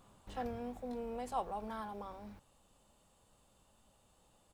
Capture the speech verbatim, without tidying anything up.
ฉันคงไม่สอบรอบหน้าแล้วมั้ง